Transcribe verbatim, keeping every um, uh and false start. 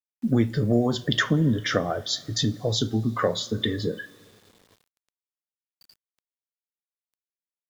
With the wars between the tribes, it's impossible to cross the desert.